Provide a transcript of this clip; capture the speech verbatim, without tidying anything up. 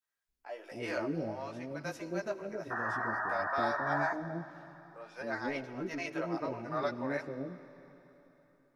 Ahí yo le Ahí dije, le dije, vamos vamos cincuenta cincuenta cincuenta porque cincuenta porque si necesitaba necesitaba para plata, pagar. ajá. Entonces, ajá, Entonces, y tú ajá, no y tú tienes no ni tu tienes ni tu hermano, ¿por qué no hermano, hablas ¿por qué no con hablas él? con él?